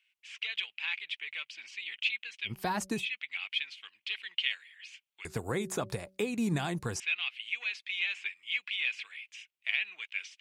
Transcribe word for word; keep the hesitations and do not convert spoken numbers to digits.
Schedule package pickups and see your cheapest and fastest shipping options from different carriers. With the rates up to eighty-nine percent off U S P S and U P S rates. And with the